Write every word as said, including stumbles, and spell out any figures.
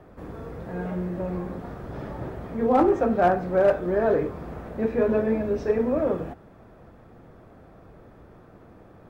And um, you wonder sometimes, really, if you're living in the same world.